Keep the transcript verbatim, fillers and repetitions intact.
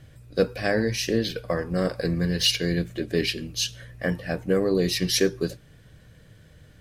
The parishes are not administrative divisions, and have no relationship with